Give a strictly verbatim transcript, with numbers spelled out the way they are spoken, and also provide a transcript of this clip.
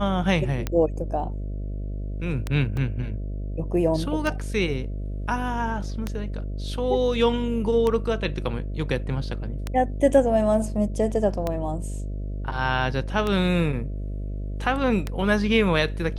あ、はいはい。ごいとか、うん、うん、うん、うん。ろくじゅうよんと小か。学生、ああ、その世代か。小よん、ご、ろくあたりとかもよくやってましたかね。やってたと思います。めっちゃやってたと思います。ああ、じゃあ多分、多分同じゲームをやってた